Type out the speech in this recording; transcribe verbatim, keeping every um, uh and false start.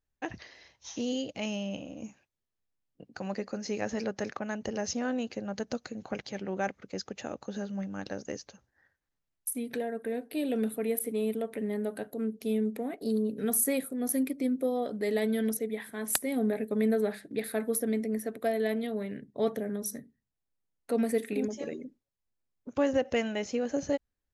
y eh, como que consigas el hotel con antelación y que no te toque en cualquier lugar, porque he escuchado cosas muy malas de esto. Sí, claro, creo que lo mejor ya sería irlo planeando acá con tiempo y no sé, ju- no sé en qué tiempo del año, no sé, viajaste o me recomiendas baj- viajar justamente en esa época del año o en otra, no sé. ¿Cómo es el clima Sí, por allá? pues depende, si vas a hacer